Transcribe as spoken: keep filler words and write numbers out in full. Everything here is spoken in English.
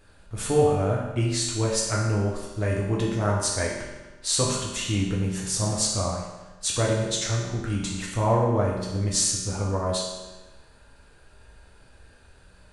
Before her, east, west and north, lay the wooded landscape, soft of hue beneath the summer sky, spreading its tranquil beauty far away to the mists of the horizon.